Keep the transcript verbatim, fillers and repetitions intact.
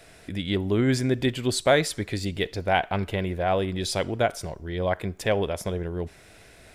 that you lose in the digital space, because you get to that uncanny valley and you're just like, well, that's not real. I can tell that that's not even a real